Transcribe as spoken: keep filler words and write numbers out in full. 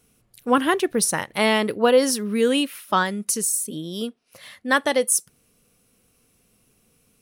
one hundred percent. And what is really fun to see, not that it's